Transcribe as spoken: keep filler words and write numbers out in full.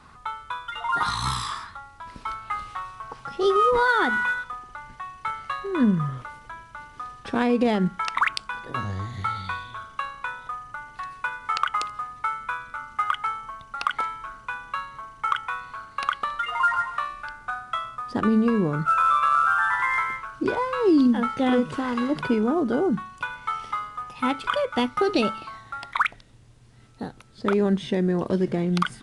Cooking one. Hmm. Try again. Is that my new one? Yay! Okay. Third time lucky, well done. How'd you go back on it? Oh. So you want to show me what other games